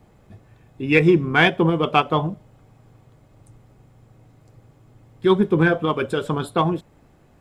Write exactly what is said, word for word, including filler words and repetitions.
यही मैं तुम्हें बताता हूं क्योंकि तुम्हें अपना बच्चा समझता हूं।